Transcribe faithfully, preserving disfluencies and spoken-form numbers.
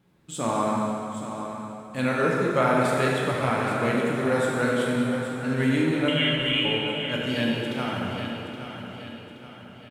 song, and our earthly body stays behind, waiting for the resurrection and the reunion of the people at the end of time.